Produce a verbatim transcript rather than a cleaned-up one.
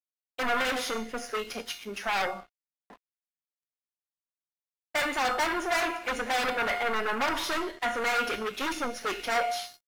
inhalation for sweet-itch control. Benzyl benzoate is available in an emulsion as an aid in reducing sweet itch,